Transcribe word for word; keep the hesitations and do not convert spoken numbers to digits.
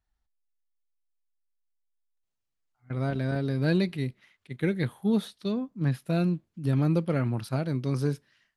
A ver, dale, dale, dale, que, que creo que justo me están llamando para almorzar, entonces